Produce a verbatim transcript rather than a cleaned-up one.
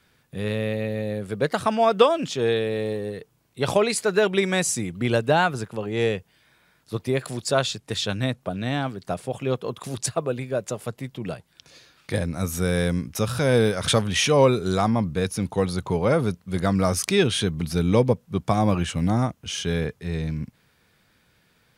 ובטח המועדון שיכול להסתדר בלי מסי, בלעדיו זה כבר יהיה, זאת תהיה קבוצה שתשנה את פניה ותהפוך להיות עוד קבוצה בליגה הצרפתית אולי. כן, אז uh, צריך uh, עכשיו לשאול למה בעצם כל זה קורה, ו- וגם להזכיר שזה לא בפעם הראשונה ש... Uh,